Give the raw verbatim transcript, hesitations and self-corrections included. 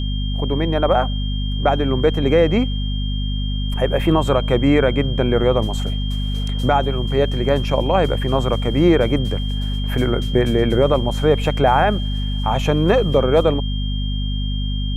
خدوا مني انا بقى، بعد الاولمبيات اللي جايه دي هيبقى في نظره كبيره جدا للرياضه المصريه. بعد الاولمبيات اللي جايه ان شاء الله هيبقى في نظره كبيره جدا في الرياضه المصريه بشكل عام، عشان نقدر الرياضه الم...